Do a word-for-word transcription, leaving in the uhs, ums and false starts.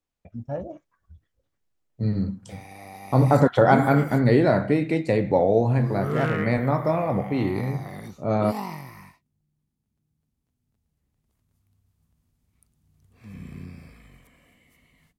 Em thấy. Ừ. Không, à, thật sự anh anh anh nghĩ là cái cái chạy bộ hay là cái Ironman nó có là một cái gì ấy, ờ,